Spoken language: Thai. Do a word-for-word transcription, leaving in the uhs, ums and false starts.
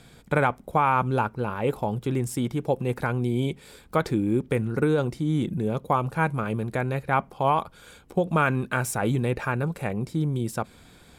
ระดับความหลากหลายของจุลินทรีย์ที่พบในครั้งนี้ก็ถือเป็นเรื่องที่เหนือความคาดหมายเหมือนกันนะครับเพราะพวกมันอาศัยอยู่ในธารน้ำแข็งที่มีส